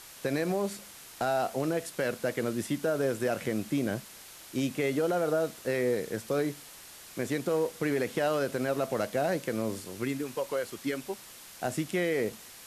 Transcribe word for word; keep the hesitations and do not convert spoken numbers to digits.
tenemos a una experta que nos visita desde Argentina y que yo la verdad eh, estoy, me siento privilegiado de tenerla por acá y que nos brinde un poco de su tiempo. Así que